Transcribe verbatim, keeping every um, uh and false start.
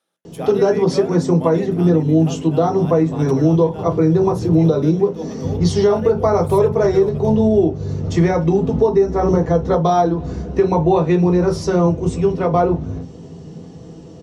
oportunidade de você conhecer um país de primeiro mundo, estudar num país de primeiro mundo, aprender uma segunda língua, isso já é um preparatório para ele quando tiver adulto poder entrar no mercado de trabalho, ter uma boa remuneração, conseguir um trabalho